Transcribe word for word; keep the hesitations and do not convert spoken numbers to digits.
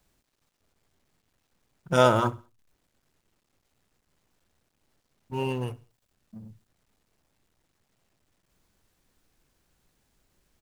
اه اه. مم.